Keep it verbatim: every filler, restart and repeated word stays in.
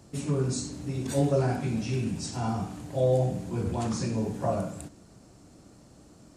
influence the overlapping genes uh, all with one single product.